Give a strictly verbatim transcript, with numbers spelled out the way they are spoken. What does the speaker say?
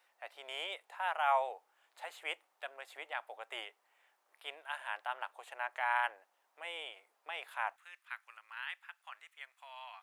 แต่ทีนี้ถ้าเราใช้ชีวิตดำเนินชีวิตอย่างปกติกินอาหารตามหลักโภชนาการไม่ไม่ขาดพืชผักผลไม้พักผ่อนที่เพียงพอ